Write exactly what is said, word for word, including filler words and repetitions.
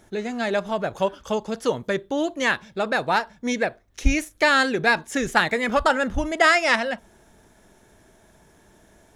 แล้วยังไงแล้วพอแบบเขาเขาเขาสวมไปปุ๊บเนี่ยแล้วแบบว่ามีแบบคิสกันหรือแบบสื่อสารกันยังเพราะตอนนั้นมันพูดไม่ได้ไง